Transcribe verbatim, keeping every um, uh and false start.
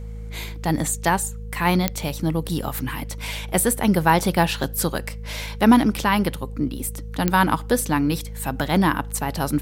dann ist das keine Technologieoffenheit. Es ist ein gewaltiger Schritt zurück. Wenn man im Kleingedruckten liest, dann waren auch bislang nicht Verbrenner ab zweitausendfünf